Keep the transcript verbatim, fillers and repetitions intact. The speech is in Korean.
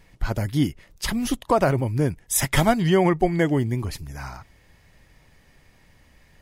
바닥이 참숯과 다름없는 새카만 위용을 뽐내고 있는 것입니다.